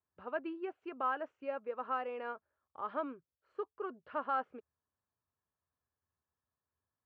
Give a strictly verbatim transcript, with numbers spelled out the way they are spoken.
भवदीयस्य बालस्य व्यवहारेण अहं सुक्रुद्धः अस्मि।